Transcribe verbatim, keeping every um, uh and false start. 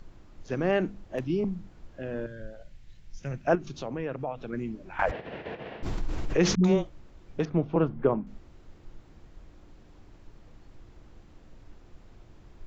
زمان قديم، آه سنه ألف وتسعمية وأربعة وتمانين ولا حاجه، اسمه اسمه فورست جامب.